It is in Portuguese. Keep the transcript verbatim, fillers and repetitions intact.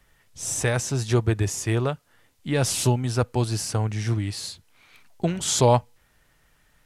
cessas de obedecê-la e assumes a posição de juiz. Um só.